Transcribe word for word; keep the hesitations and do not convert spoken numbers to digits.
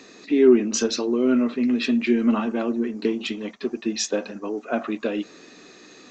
experience as a learner of English and German, I value engaging activities that involve everyday